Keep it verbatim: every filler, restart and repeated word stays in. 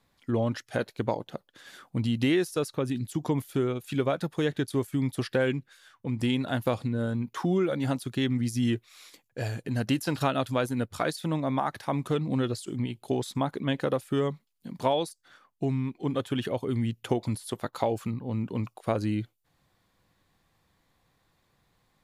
Launchpad gebaut hat. Und die Idee ist, das quasi in Zukunft für viele weitere Projekte zur Verfügung zu stellen, um denen einfach ein Tool an die Hand zu geben, wie sie äh, in einer dezentralen Art und Weise eine Preisfindung am Markt haben können, ohne dass du irgendwie groß Market Maker dafür brauchst, um und natürlich auch irgendwie Tokens zu verkaufen und, und quasi